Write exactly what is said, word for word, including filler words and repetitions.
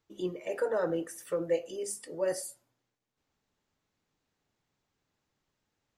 in economics from the East-West